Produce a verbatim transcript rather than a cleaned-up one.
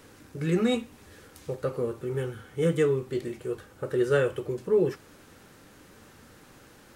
длины, вот такой вот примерно, я делаю петельки, вот отрезаю в такую проволочку.